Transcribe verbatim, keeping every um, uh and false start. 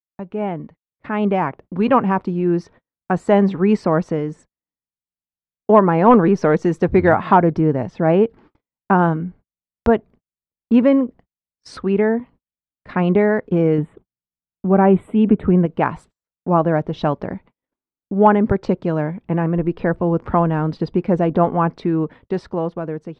Again, kind act. We don't have to use Ascend's resources or my own resources to figure out how to do this, right? Um, but even sweeter, kinder is what I see between the guests while they're at the shelter. One in particular, and I'm going to be careful with pronouns just because I don't want to disclose whether it's a